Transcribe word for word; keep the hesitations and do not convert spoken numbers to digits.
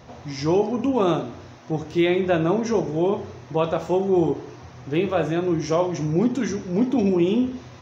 jogo do ano, porque ainda não jogou. Botafogo vem fazendo jogos muito, muito ruins